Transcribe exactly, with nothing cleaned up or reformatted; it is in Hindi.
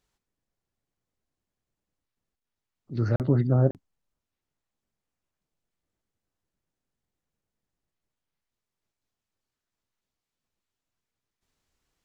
दूसरा पूछ लो यार।